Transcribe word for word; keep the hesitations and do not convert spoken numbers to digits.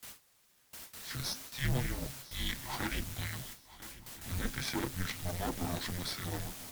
Частівою і Харибдою. Битися між двома ворожими силами.